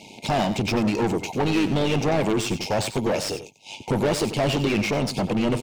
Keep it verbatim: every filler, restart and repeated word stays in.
Come to join the over twenty-eight million drivers who trust Progressive. Progressive Casualty Insurance Company and